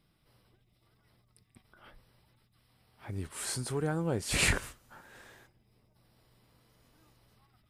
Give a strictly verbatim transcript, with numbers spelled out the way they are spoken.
아니 무슨 소리 하는 거야 지금.